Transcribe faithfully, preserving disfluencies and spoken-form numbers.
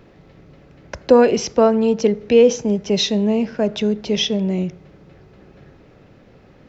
кто исполнитель песни тишины хочу тишины